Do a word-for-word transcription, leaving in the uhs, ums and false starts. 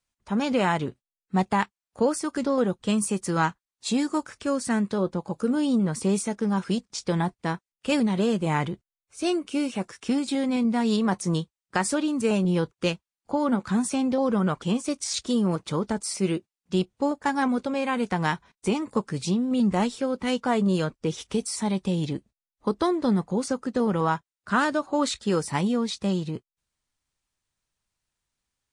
ためである。また、高速道路建設は、中国共産党と国務院の政策が不一致となった稀有な例である。せんきゅうひゃくきゅうじゅうねんだい末にガソリン税によって河野幹線道路の建設資金を調達する立法化が求められたが全国人民代表大会によって否決されている。ほとんどの高速道路はカード方式を採用している。